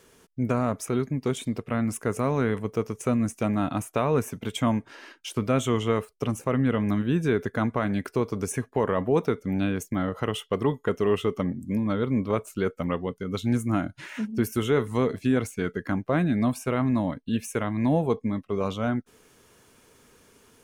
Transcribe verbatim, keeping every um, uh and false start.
Да, абсолютно точно ты правильно сказала. И вот эта ценность, она осталась. И причем, что даже уже в трансформированном виде этой компании кто-то до сих пор работает. У меня есть моя хорошая подруга, которая уже там, ну, наверное, двадцать лет там работает, я даже не знаю. Мгм. То есть уже в версии этой компании, но все равно. И все равно вот мы продолжаем